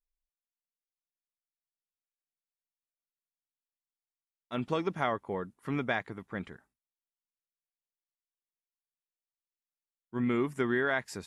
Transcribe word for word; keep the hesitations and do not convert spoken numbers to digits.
Unplug the power cord from the back of the printer. Remove the rear access